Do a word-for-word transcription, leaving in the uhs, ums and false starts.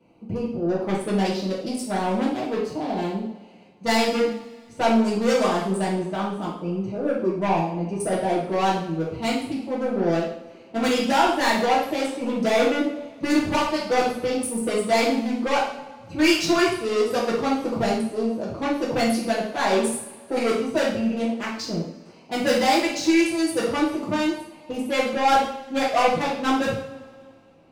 people across the nation of Israel. When they return, David suddenly realizes that he's done something terribly wrong and disobeyed God, and he repents before the Lord. And when he does that, God says to him, David, through the prophet, God speaks and says, David, you've got three choices of the consequences, of consequence you're going to face for your disobedient action. And so David chooses the consequence. He says, God, yep, I'll take number